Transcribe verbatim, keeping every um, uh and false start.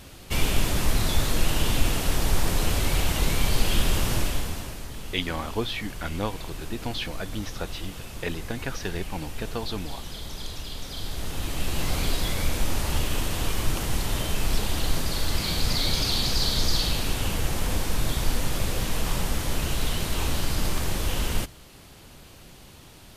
Ayant reçu un ordre de détention administrative, elle est incarcérée pendant quatorze mois.